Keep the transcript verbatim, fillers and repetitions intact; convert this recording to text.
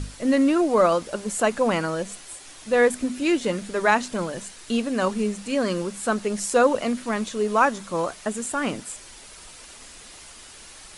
In the new world of the psychoanalysts, there is confusion for the rationalist, even though he is dealing with something so inferentially logical as a science.